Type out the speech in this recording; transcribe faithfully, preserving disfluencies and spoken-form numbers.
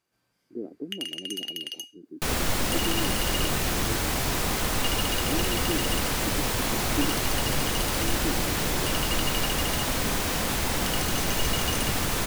ではどんな学びがあるのかについて